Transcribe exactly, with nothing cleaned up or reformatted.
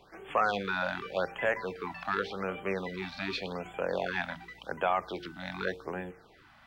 find a, a technical person as being a musician, let's say I had a, a doctor's degree in electrical engineering.